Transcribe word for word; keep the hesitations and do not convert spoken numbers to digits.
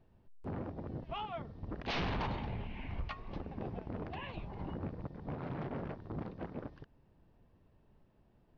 Fire!